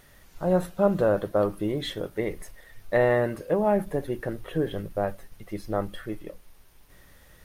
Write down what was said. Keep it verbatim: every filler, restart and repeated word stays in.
I have pondered about the issue a bit, and arrived at the conclusion that it is non-trivial.